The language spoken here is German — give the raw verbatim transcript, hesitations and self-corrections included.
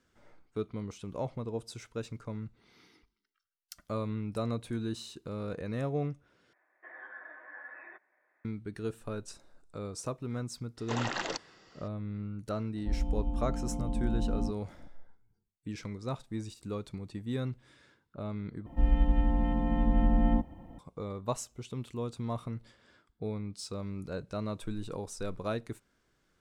wird man bestimmt auch mal drauf zu sprechen kommen. Ähm, dann natürlich äh, Ernährung. Im Begriff halt äh, Supplements mit drin. Ähm, dann die Sportpraxis natürlich, also wie schon gesagt, wie sich die Leute motivieren, ähm, über, äh, was bestimmte Leute machen und ähm, dann natürlich auch sehr breit gefächert.